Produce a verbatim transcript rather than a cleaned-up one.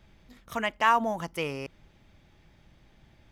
เขานัดเก้าโมงค่ะเจ๊